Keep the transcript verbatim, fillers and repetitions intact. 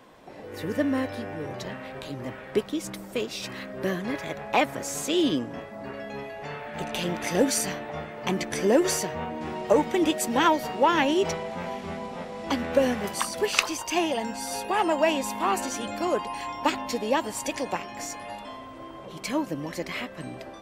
Through the murky water came the biggest fish Bernard had ever seen. It came closer and closer, opened its mouth wide, and Bernard swished his tail and swam away as fast as he could, back to the other sticklebacks. He told them what had happened.